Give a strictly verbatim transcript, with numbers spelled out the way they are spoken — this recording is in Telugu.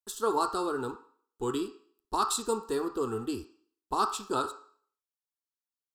మిశ్ర వాతావరణం పొడి, పాక్షికం తేమతో నుండి పాక్షిక